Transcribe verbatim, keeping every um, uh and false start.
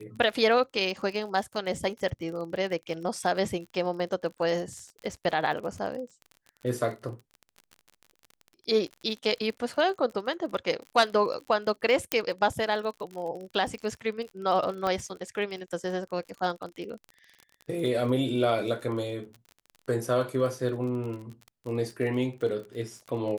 prefiero que jueguen más con esa incertidumbre de que no sabes en qué momento te puedes esperar algo, ¿sabes? Exacto. Y, y que y pues juegan con tu mente, porque cuando, cuando crees que va a ser algo como un clásico Screaming, no, no es un Screaming, entonces es como que juegan contigo. Eh, a mí la, la que me pensaba que iba a ser un, un Screaming, pero es como